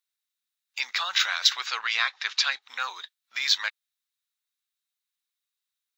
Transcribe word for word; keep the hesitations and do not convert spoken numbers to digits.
In contrast with a reactive type node, these